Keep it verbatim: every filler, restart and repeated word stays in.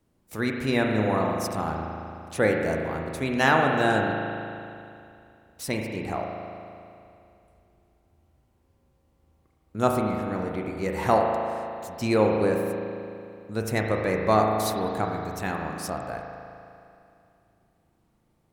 three p.m. New Orleans time, trade deadline. Between now and then, Saints need help. Nothing you can really do to get help to deal with the Tampa Bay Bucks who are coming to town on Sunday.